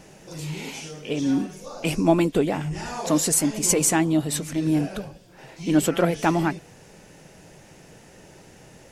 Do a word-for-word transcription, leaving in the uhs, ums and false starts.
eh, es momento ya. Son sesenta y seis años de sufrimiento y nosotros estamos aquí